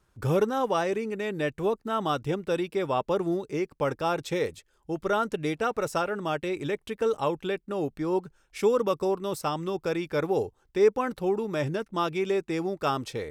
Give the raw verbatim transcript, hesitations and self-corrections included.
ઘરના વાયરિંગને નેટવર્કના માધ્યમ તરીકે વાપરવું એક પડકાર છે જ ઉપરાંત ડેટા પ્રસારણ માટે ઇલેક્ટ્રિકલ આઉટલેટનો ઉપયોગ શોરબકોરનો સામનો કરી કરવો તે પણ થોડું મહેનત માગી લે તેવું કામ છે.